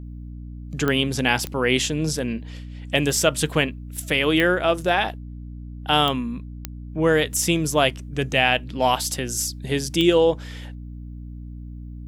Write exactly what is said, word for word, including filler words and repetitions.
dreams and aspirations and and the subsequent failure of that, um, where it seems like the dad lost his his deal.